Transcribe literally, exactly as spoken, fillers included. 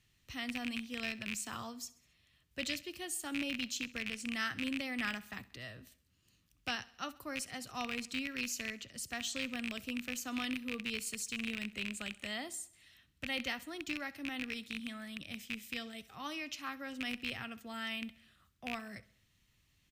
depends on the healer themselves. But just because some may be cheaper does not mean they are not effective. But, of course, as always, do your research, especially when looking for someone who will be assisting you in things like this. But I definitely do recommend Reiki healing if you feel like all your chakras might be out of line, or